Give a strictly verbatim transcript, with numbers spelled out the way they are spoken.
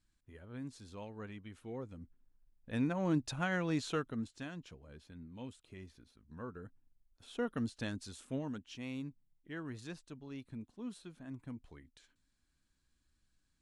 The evidence is already before them, and though entirely circumstantial, as in most cases of murder, the circumstances form a chain irresistibly conclusive and complete.